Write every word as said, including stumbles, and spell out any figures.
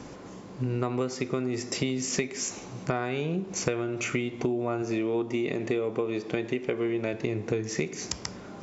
Number sequence is T six nine seven three two one zero D and date of birth is twenty February nineteen thirty-six.